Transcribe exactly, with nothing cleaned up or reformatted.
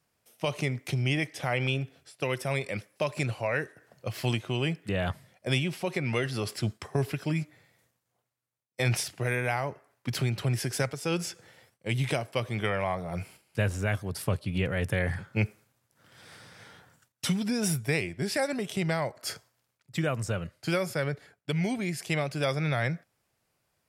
fucking comedic timing, storytelling, and fucking heart of Fooly Cooly. Yeah. And then you fucking merge those two perfectly and spread it out between twenty-six episodes, and you got fucking Gurren Lagann. That's exactly what the fuck you get right there. To this day, this anime came out two thousand seven. two thousand seven. The movies came out in two thousand nine.